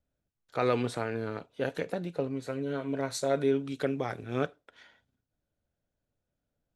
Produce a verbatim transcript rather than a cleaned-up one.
Kalau misalnya ya kayak tadi, kalau misalnya merasa dirugikan banget